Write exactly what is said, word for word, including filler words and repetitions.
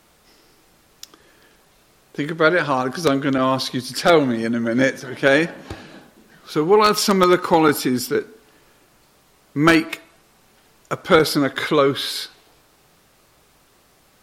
Think about it hard, because I'm going to ask you to tell me in a minute, okay? So what are some of the qualities that make a person a close